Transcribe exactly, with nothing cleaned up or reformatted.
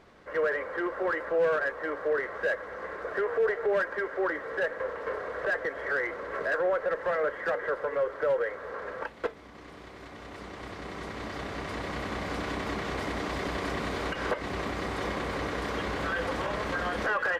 Evacuating two forty-four and two forty-six. two forty-four and two forty-six, second Street. Everyone to the front of the structure from those buildings. Okay.